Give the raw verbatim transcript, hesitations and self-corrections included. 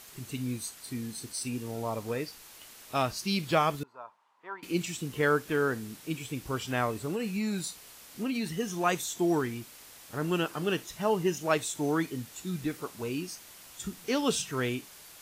continues to succeed in a lot of ways. Uh, Steve Jobs is a very interesting character and interesting personality. So I'm going to use I'm going to use his life story, and I'm going to I'm going to tell his life story in two different ways to illustrate